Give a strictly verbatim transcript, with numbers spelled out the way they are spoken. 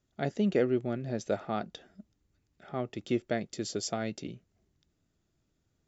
I think everyone has the heart how to give back to society